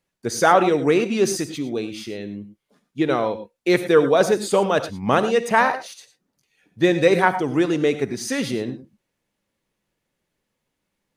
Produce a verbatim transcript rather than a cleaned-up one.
The Saudi Arabia situation, you know, if there wasn't so much money attached, then they'd have to really make a decision.